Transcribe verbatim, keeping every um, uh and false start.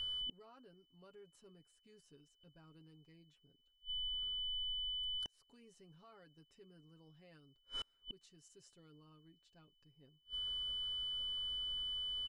Rawdon muttered some excuses about an engagement, squeezing hard the timid little hand which his sister-in-law reached out to him.